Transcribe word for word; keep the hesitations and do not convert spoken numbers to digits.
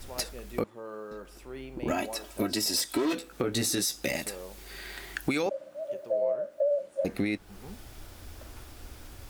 Right, or this is good, or this is bad. We all hit the water. Like we.